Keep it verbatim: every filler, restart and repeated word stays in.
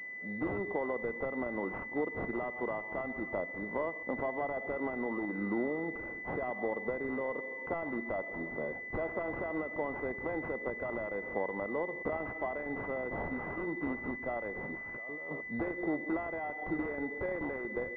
dincolo de termenul scurt și latura cantitativă, în favoarea termenului lung și abordărilor calitative. Și asta înseamnă consecvență pe calea reformelor, transparență și simplificare fiscală, decuplarea clientelei de